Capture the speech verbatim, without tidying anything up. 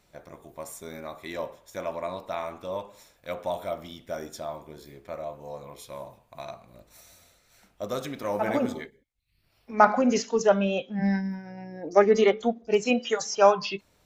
è preoccupazione, no? Che io stia lavorando tanto e ho poca vita, diciamo così, però boh, non lo so. Ah, ad oggi mi trovo Ma, bene quindi, così. ma quindi scusami, mm, voglio dire, tu per esempio se oggi